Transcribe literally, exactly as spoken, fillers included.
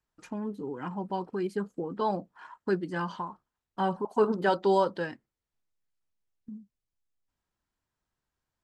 充足，然后包括一些活动会比较好，呃，会会比较多，对。